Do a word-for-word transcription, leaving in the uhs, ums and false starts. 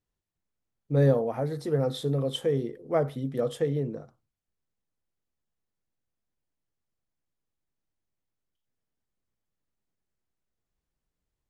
没有，我还是基本上吃那个脆，外皮比较脆硬的。